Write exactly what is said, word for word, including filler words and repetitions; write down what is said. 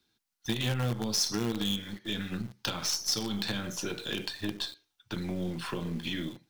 The era was swirling in dust so intense that it hid the moon from view.